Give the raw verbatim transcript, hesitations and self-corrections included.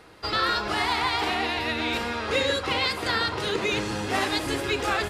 My way, you can't stop the beat. Ever since we first